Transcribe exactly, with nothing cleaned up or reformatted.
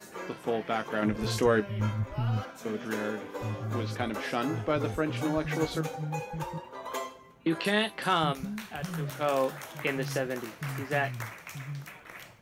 the full background of the story. Baudrillard was kind of shunned by the French intellectual circle. You can't come at Foucault in the seventies. He's at